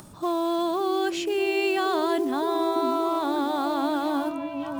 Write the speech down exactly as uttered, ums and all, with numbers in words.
होशियाना